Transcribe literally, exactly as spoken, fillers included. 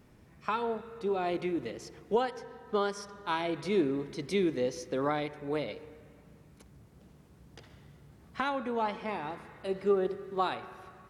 How do I do this? What must I do to do this the right way? How do I have a good life?